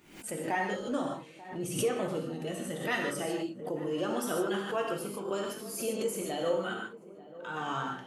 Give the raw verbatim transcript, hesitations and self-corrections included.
cercando, no, ni siquiera conforme te vas acercando, o sea, hay como digamos a unas cuatro o cinco cuadras tú sientes el aroma a,